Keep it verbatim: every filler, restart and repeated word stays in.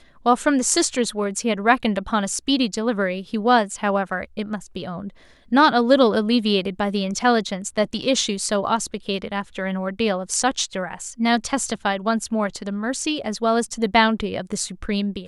While from the sister's words he had reckoned upon a speedy delivery, he was, however, it must be owned, not a little alleviated by the intelligence that the issue so auspicated after an ordeal of such duress now testified once more to the mercy as well as to the bounty of the Supreme Being.